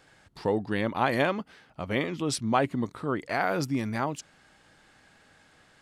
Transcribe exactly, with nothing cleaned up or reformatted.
program. I am Evangelist Micah McCurry as the announcer.